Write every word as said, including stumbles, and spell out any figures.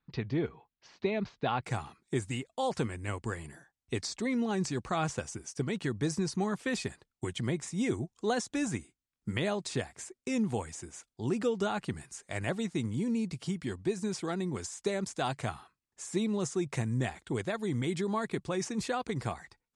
to do. Stamps dot com is the ultimate no-brainer. It streamlines your processes to make your business more efficient, which makes you less busy. Mail checks, invoices, legal documents, and everything you need to keep your business running with Stamps dot com. Seamlessly connect with every major marketplace and shopping cart.